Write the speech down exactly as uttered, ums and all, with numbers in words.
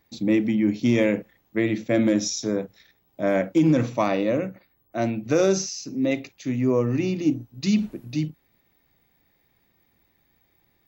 Maybe you hear very famous uh, uh, inner fire, and thus make to you a really deep, deep